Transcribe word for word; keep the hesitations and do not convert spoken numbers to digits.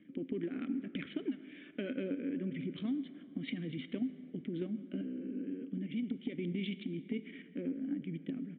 à propos de la, la personne, euh, euh, donc Willy Brandt, ancien résistant, opposant euh, au nazisme, donc il y avait une légitimité euh, indubitable.